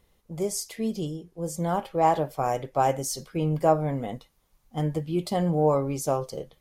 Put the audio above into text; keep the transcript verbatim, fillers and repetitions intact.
This treaty was not ratified by the Supreme Government, and the Bhutan War resulted.